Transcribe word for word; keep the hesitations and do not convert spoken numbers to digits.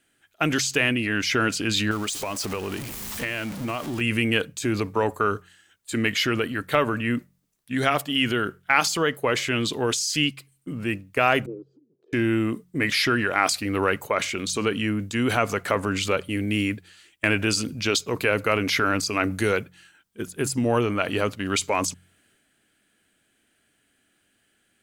understanding your insurance is your responsibility and not leaving it to the broker to make sure that you're covered. You you have to either ask the right questions or seek the guidance to make sure you're asking the right questions so that you do have the coverage that you need. And it isn't just, okay, I've got insurance and I'm good. It's, it's more than that. You have to be responsible.